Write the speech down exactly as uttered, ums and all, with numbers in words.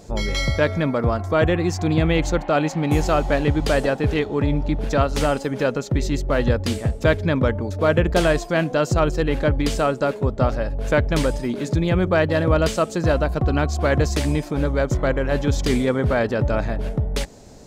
होंगे। Fact number one, spider इस दुनिया में एक सौ अड़तालीस मिलियन साल पहले भी पाए जाते थे और इनकी पचास हजार से भी ज्यादा स्पीशीज पाई जाती है। फैक्ट नंबर टू, स्पाइडर का लाइफ स्पैन दस साल से लेकर बीस साल तक होता है। फैक्ट नंबर थ्री, इस दुनिया में पाया जाने वाला सबसे ज्यादा खतरनाक स्पाइडर सिडनी फ्यूनर वेब स्पाइडर है जो ऑस्ट्रेलिया में पाया जाता है।